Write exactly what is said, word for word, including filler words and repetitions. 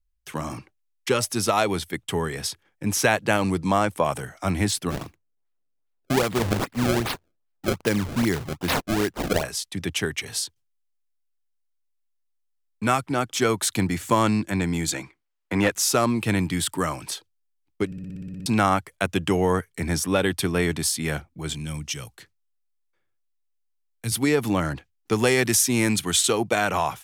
throne, just as I was victorious and sat down with my Father on his throne. Whoever has ears, let them hear what the Spirit says to the churches. Knock-knock jokes can be fun and amusing, and yet some can induce groans. But knock at the door in his letter to Laodicea was no joke. As we have learned, the Laodiceans were so bad off